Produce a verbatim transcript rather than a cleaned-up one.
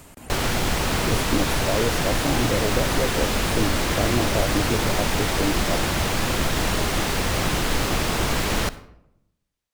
Ist noch freies Wasser an der Oberfläche, sind keine ordentliche Abdichtung statt.